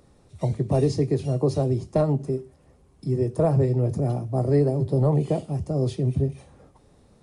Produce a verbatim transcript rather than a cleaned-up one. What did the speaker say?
aunque parece que es una cosa distante y detrás de nuestra barrera autonómica, ha estado siempre